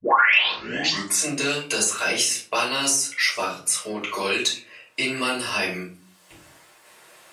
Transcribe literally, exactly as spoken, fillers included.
Blitzende des Reichsbanners Schwarz-Rot-Gold in Mannheim.